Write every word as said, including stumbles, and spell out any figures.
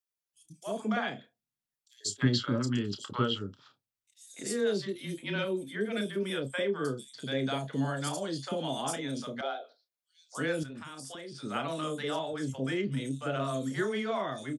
Welcome back. Thanks for having me. It's a pleasure. It is. It, you, you know, you're going to do me a favor today, Doctor Martin. I always tell my audience I've got friends in high places. I don't know if they always believe me, but um, here we are. We